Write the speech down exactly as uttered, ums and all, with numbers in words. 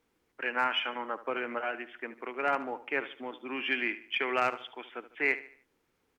prenašano na prvem radijskem programu, kjer smo združili čevljarsko srce